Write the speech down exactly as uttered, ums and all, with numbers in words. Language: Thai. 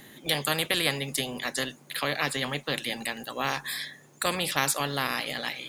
อย่างตอนนี้ไปเรียนจริงๆอาจจะเขาอาจจะยังไม่เปิดเรียนกันแต่ว่าก็มีคลาสออนไลน์อะไร